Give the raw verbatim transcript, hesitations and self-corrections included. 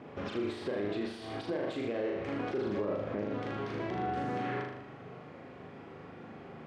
Three stages, snatching at it doesn't work, right?